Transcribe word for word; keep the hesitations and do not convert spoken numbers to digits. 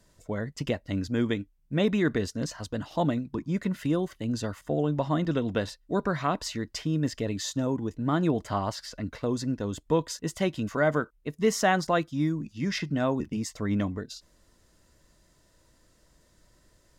software to get things moving. Maybe your business has been humming, but you can feel things are falling behind a little bit. Or perhaps your team is getting snowed with manual tasks and closing those books is taking forever. If this sounds like you, you should know these three numbers.